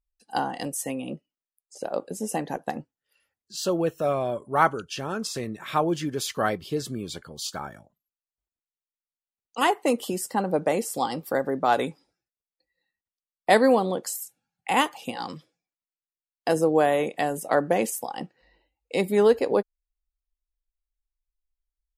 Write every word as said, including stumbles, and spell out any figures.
uh, and singing. So it's the same type thing. So with uh, Robert Johnson, how would you describe his musical style? I think he's kind of a baseline for everybody. Everyone looks at him as a way as our baseline. If you look at what